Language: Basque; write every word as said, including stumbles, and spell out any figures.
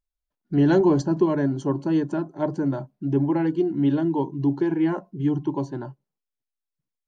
Milango estatuaren sortzailetzat hartzen da, denborarekin Milango dukerria bihurtuko zena.